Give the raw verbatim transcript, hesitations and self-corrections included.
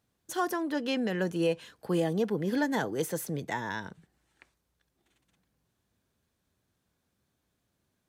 서정적인 멜로디에 고향의 봄이 흘러나오고 있었습니다.